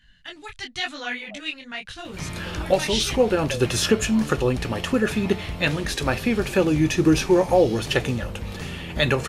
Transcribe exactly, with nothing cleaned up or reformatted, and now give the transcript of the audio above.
And what the devil are you doing in my clothes? Also, scroll down to the description for the link to my Twitter feed and links to my favorite fellow YouTubers who are all worth checking out. And don't forget